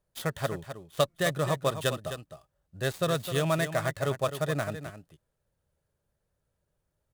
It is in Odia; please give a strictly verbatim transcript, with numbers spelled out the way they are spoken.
ଠାରୁ ସତ୍ୟାଗ୍ରହ ପର୍ଯ୍ୟନ୍ତ ଦେଶର ଝିଅମାନେ କାହାଠାରୁ ପଛରେ ନାହାନ୍ତି।